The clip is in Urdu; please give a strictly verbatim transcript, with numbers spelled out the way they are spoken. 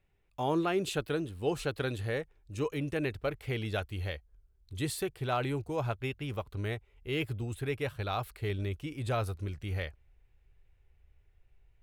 آن لائن شطرنج وہ شطرنج ہے جو انٹرنیٹ پر کھیلی جاتی ہے جس سے کھلاڑیوں کو حقیقی وقت میں ایک دوسرے کے خلاف کھیلنے کی اجازت ملتی ہے۔